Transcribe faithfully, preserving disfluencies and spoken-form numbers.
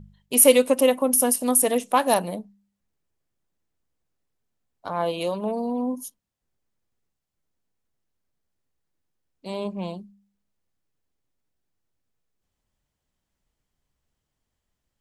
E seria o que eu teria condições financeiras de pagar, né? Aí eu não. Uhum.